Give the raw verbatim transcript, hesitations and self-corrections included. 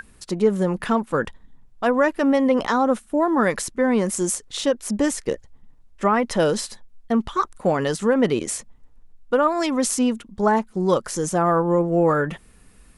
to give them comfort by recommending out of former experiences Ship's Biscuit, dry toast, and popcorn as remedies, but only received black looks as our reward.